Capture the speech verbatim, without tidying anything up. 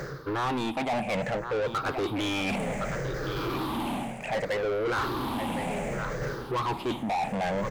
หน้านี้ก็ยังเห็นทั้งตัวปกติดีใครจะไปรู้ล่ะว่าเขาคิดแบบนั้น